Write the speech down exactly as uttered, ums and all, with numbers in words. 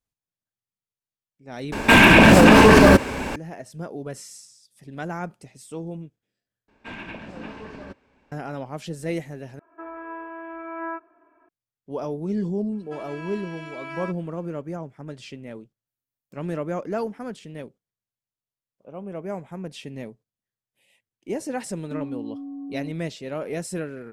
لعيبه لها اسماء وبس في الملعب تحسهم. انا أنا ما اعرفش ازاي احنا دخلنا. واولهم واولهم واكبرهم رامي ربيعه ومحمد الشناوي. رامي ربيعه لا ومحمد الشناوي. رامي ربيعه ومحمد الشناوي. ياسر احسن من رامي والله، يعني ماشي را... ياسر